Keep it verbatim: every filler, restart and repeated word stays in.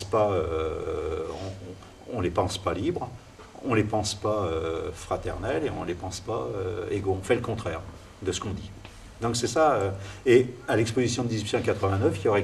pas, euh, on ne les pense pas libres, on ne les pense pas euh, fraternels et on ne les pense pas euh, égaux. On fait le contraire de ce qu'on dit. Donc c'est ça. Euh, et à l'exposition de mille huit cent quatre-vingt-neuf, il y aurait